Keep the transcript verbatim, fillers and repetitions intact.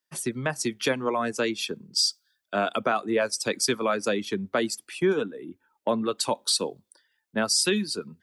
massive, massive generalizations uh, about the Aztec civilization based purely on Le Toxel. Now, Susan